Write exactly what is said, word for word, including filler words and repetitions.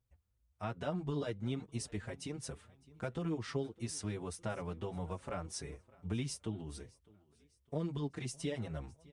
Адам был одним из пехотинцев, который ушел из своего старого дома во Франции, близ Тулузы. Он был крестьянином,